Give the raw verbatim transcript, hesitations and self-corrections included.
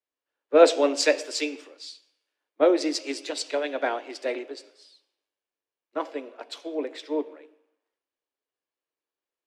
Verse one sets the scene for us. Moses is just going about his daily business. Nothing at all extraordinary.